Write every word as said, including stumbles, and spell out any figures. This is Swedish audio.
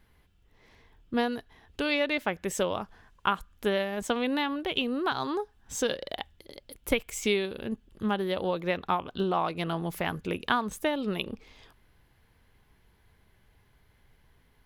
Men då är det faktiskt så att eh, som vi nämnde innan så täcks ju Maria Ågren av lagen om offentlig anställning.